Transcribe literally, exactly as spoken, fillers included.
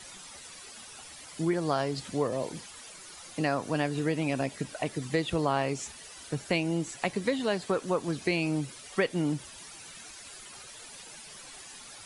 realized world. You know, when I was reading it, I could I could visualize the things. I could visualize what, what was being written